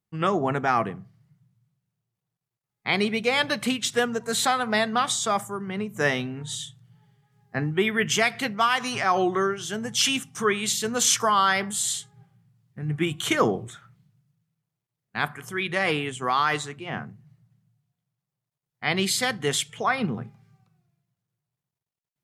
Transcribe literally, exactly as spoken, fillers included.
no one about him. And he began to teach them that the Son of Man must suffer many things and be rejected by the elders and the chief priests and the scribes and be killed. After three days, rise again. And he said this plainly.